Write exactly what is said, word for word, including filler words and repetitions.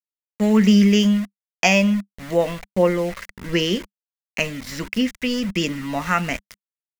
Ho Lee Ling, Anne Wong Holloway, and Zulkifli bin Mohamed.